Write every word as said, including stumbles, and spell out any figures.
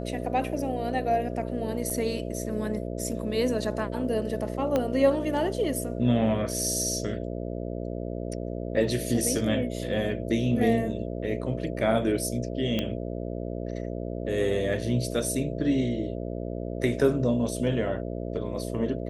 tinha acabado de fazer um ano, agora já tá com um ano e seis, um ano e cinco meses, ela já tá andando, já tá falando, e eu não vi nada disso. Nossa. É difícil, é né? Triste. É bem, bem é. é complicado. Eu sinto que é, a gente tá sempre tentando dar o nosso melhor pela nossa família, porque